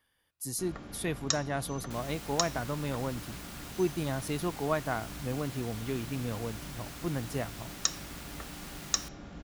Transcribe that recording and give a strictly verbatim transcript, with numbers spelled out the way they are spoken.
只是说服大家说什么，哎，国外打都没有问题，不一定啊，谁说国外打没问题，我们就一定没有问题哦，不能这样哦。